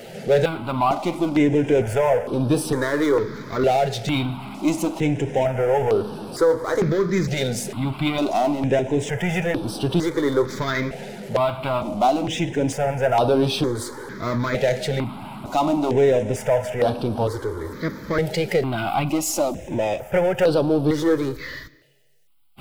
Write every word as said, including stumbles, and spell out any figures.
Whether the market will be able to absorb in this scenario a large deal is the thing to ponder over. So I think both these deals, U P L and Hindalco, strategically, strategically look fine, but uh, balance sheet concerns and other issues uh, might actually come in the way of the stocks reacting positively. Yep, point taken. Uh, I guess uh, promoters are more visionary.